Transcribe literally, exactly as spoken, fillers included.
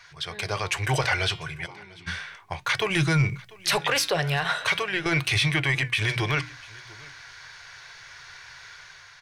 뭐죠? 게다가 종교가 달라져 버리면 어, 카톨릭은 적그리스도 아니야. 카톨릭은 개신교도에게 빌린 돈을